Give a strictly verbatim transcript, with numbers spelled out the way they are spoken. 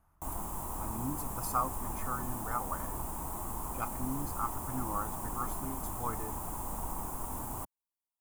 By means of the South Manchurian Railway, Japanese entrepreneurs vigorously exploited